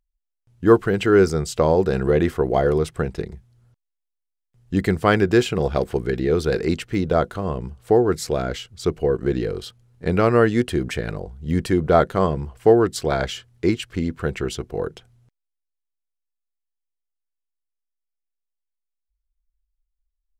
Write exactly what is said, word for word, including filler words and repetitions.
Your printer is installed and ready for wireless printing. You can find additional helpful videos at hp.com forward slash support videos and on our YouTube channel, youtube.com forward slash HP printer support.